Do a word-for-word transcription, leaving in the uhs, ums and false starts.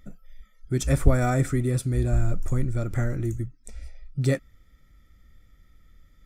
which F Y I, three D S made a point that apparently we get